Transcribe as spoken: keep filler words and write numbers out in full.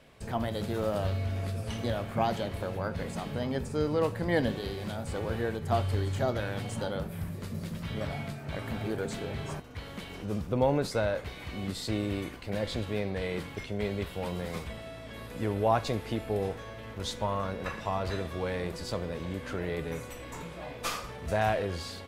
Coming to do a you know, project for work or something, it's a little community, you know, so we're here to talk to each other instead of, you know, our computer screens. The, the moments that you see connections being made, the community forming, you're watching people respond in a positive way to something that you created, that is